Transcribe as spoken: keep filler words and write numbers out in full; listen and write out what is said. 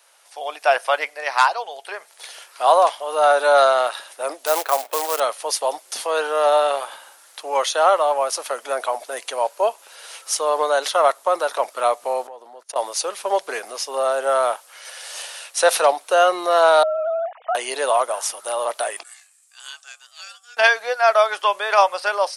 få litt erfaring nede her og nå, Trym. Ja da, og det er den, den kampen hvor Raufoss vant for uh, to år siden her, da var selvfølgelig den kampen jeg ikke var på. Så, men ellers har jeg vært på en del kamper her på både mot Sandnes Ulf og mot Bryne, så det er uh, ser frem til en uh, eier i dag, altså. Det hadde vært deilig. Haugen er dagens dommer, har med seg Lasse